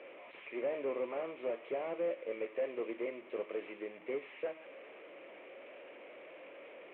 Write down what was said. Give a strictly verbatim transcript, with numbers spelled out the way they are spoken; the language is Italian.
Scrivendo un romanzo a chiave e mettendovi dentro presidentessa,